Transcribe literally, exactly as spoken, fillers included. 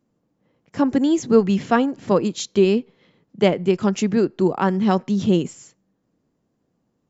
companies will be fined for each day that they contribute to unhealthy haze